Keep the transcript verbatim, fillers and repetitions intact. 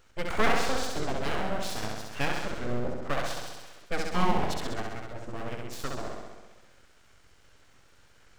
The crisis in the narrower sense has to do with Christ, is always connected with money and survival.